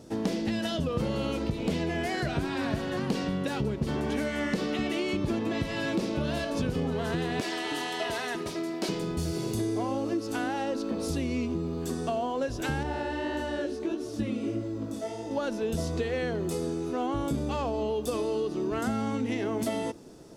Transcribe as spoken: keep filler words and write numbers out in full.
and a look in her eye that would turn any good man's blood to wine. All his eyes could see, all his eyes could see was his stare from all those around him.